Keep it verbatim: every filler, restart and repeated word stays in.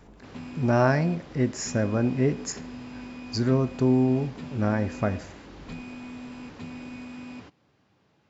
nine eight seven eight zero two nine five.